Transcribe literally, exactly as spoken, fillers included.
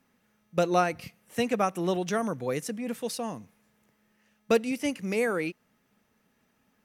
But like, think about the little drummer boy. It's a beautiful song. But do you think Mary